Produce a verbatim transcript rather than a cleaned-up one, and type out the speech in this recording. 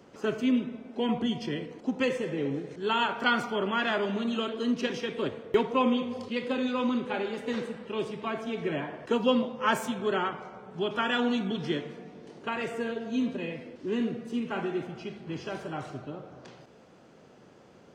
să fim complice cu P S D-ul la transformarea românilor în cerșetori. Eu promit fiecărui român care este într-o situație grea că vom asigura votarea unui buget care să intre în ținta de deficit de șase la sută,